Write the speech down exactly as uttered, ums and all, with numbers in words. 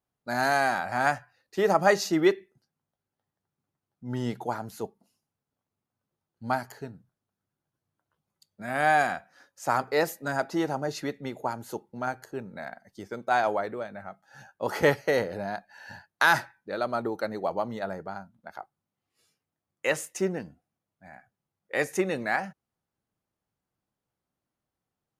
นะฮะที่ทำให้ชีวิตมีความสุขมากขึ้นนะสาม เอส นะครับที่ทำให้ชีวิตมีความสุขมากขึ้นนะขีดเส้นใต้เอาไว้ด้วยนะครับโอเคนะอ่ะเดี๋ยวเรามาดูกันดีกว่าว่ามีอะไรบ้างนะครับ S ที่หนึ่งนะ S ที่หนึ่งนะ